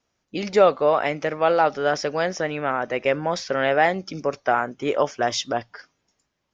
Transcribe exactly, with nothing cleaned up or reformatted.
Il gioco è intervallato da sequenze animate che mostrano eventi importanti o flashback.